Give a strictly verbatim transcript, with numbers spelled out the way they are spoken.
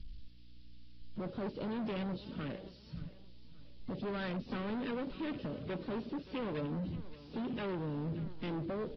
Replace any damaged parts. If you are installing a repair kit, replace the seal ring, seat O-ring, and bolt